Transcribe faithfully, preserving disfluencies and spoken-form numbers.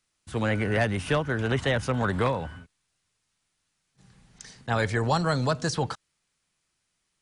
So when they had these shelters, at least they have somewhere to go. Now, if you're wondering what this will